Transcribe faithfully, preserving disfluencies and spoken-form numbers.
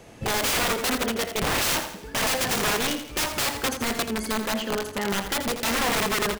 Yaitu urutan peringkat kedua adalah kategori Top five Cosmetic Muslim Casual Style Market di tahun dua ribu dua